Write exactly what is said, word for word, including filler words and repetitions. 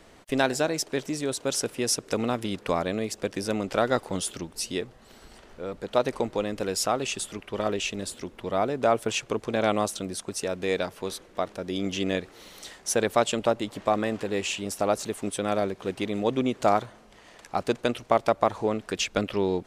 Finalizarea expertizei eu sper să fie săptămâna viitoare. Noi expertizăm întreaga construcție, pe toate componentele sale, și structurale și nestructurale. De altfel, și propunerea noastră în discuția de ieri a fost partea de ingineri să refacem toate echipamentele și instalațiile funcționale ale clădirii în mod unitar, atât pentru partea Parhon, cât și pentru